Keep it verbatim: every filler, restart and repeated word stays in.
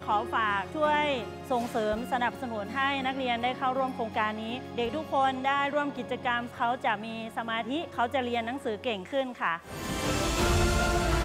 ขอฝากช่วยส่งเสริมสนับสนุนให้นักเรียนได้เข้าร่วมโครงการนี้เด็กทุกคนได้ร่วมกิจกรรมเขาจะมีสมาธิเขาจะเรียนหนังสือเก่งขึ้นค่ะ